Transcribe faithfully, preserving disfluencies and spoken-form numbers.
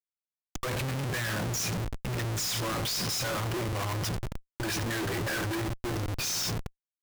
like many bands, Ian Swartz sound evolved with nearly every release.